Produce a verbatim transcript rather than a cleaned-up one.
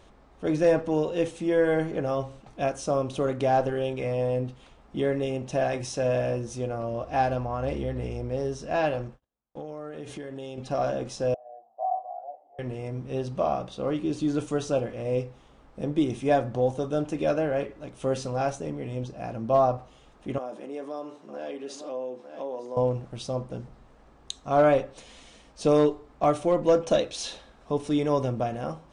For example, if you're, you know, at some sort of gathering and your name tag says, you know, Adam on it, your name is Adam. Or if your name tag says Bob on it, your name is Bob. So, or you can just use the first letter, A and B. If you have both of them together, right, like first and last name, your name's Adam Bob. If you don't have any of them, you just O, O alone or something. All right, so our four blood types, hopefully you know them by now.